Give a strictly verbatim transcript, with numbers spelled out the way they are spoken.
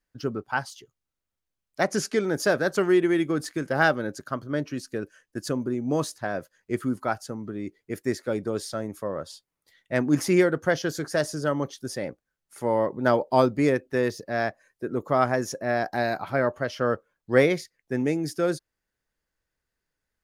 dribble past you. That's a skill in itself. That's a really, really good skill to have, and it's a complementary skill that somebody must have if we've got somebody, if this guy does sign for us. And we'll see here the pressure successes are much the same for now, albeit that uh, that Lacroix has uh, a higher pressure rate than Mings does.